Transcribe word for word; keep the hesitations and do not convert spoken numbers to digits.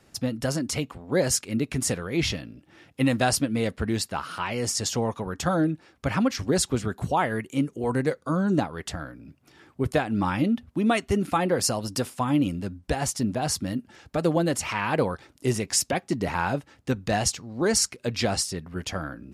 investment doesn't take risk into consideration. An investment may have produced the highest historical return, but how much risk was required in order to earn that return? With that in mind, we might then find ourselves defining the best investment by the one that's had or is expected to have the best risk-adjusted return.